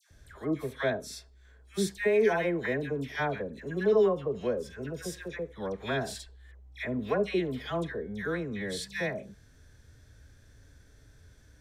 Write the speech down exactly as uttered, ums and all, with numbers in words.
group of friends who stay at a random cabin in the middle of the woods in the Pacific Northwest, and what they encounter during their stay.